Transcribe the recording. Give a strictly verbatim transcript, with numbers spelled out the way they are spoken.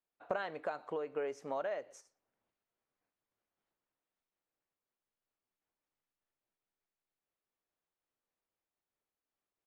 Prime com a Chloe Grace Moretz.